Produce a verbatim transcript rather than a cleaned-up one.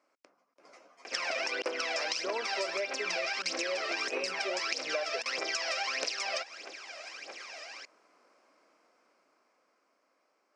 Don't forget to make him wear the raincoat in London.